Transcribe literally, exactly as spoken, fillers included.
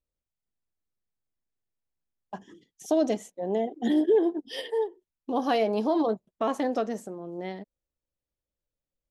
あ、そうですよね。もはや日本もじっパーセントですもんね。